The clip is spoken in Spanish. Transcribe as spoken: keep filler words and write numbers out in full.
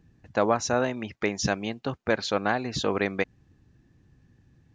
Está basada en mis pensamientos personales sobre envejecer.